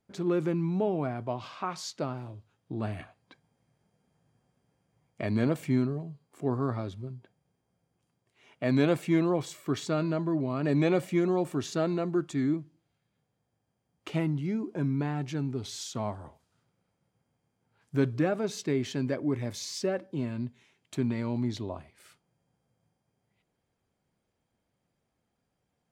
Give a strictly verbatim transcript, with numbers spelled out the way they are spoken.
to live in Moab, a hostile land. And then a funeral for her husband. And then a funeral for son number one. And then a funeral for son number two. Can you imagine the sorrow, the devastation that would have set in to Naomi's life?